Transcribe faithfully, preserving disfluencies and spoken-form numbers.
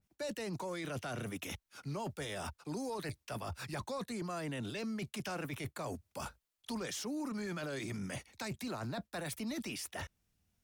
Peten koiratarvike. Nopea, luotettava ja kotimainen lemmikkitarvikekauppa. Tule suurmyymälöihimme tai tilaa näppärästi netistä.